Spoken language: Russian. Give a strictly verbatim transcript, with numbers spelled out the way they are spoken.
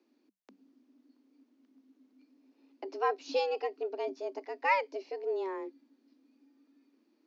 Это вообще никак не пройти. Это какая-то фигня.